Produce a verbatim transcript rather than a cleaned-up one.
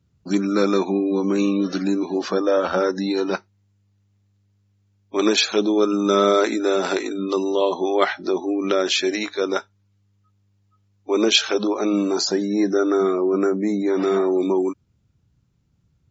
مضل له ومن يضلله فلا هادي له ونشهد أن لا إله إلا الله وحده لا شريك له ونشهد أن سيدنا ونبينا ومولانا